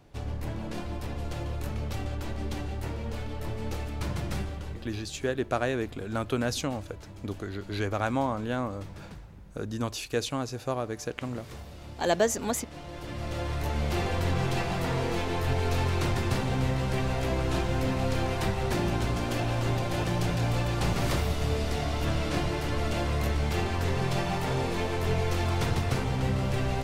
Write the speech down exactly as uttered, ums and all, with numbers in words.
Les gestuels est pareil avec l'intonation en fait. Donc j'ai vraiment un lien d'identification assez fort avec cette langue-là. À la base, moi c'est...